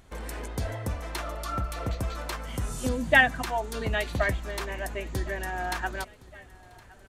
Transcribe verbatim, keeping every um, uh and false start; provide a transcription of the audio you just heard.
We've got a couple of really nice freshmen that I think are going to have an